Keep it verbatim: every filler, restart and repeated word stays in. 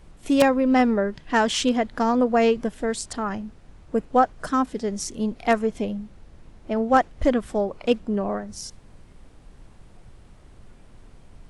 Thea remembered how she had gone away the first time, with what confidence in everything, and what pitiful ignorance.